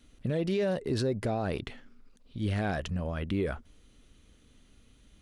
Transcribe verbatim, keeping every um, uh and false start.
An idea is a guide. He had no idea.